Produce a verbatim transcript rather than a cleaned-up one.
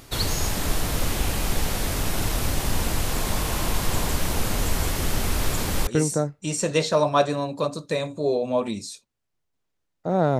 Isso, Perguntar. e você deixa ela marinando quanto tempo, ô Maurício? Ah,